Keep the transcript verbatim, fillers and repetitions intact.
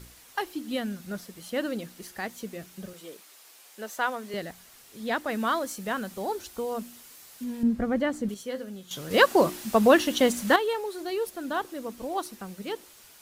офигенно на собеседованиях искать себе друзей. На самом деле, я поймала себя на том, что, проводя собеседование человеку, по большей части, да, я ему задаю стандартные вопросы, там, где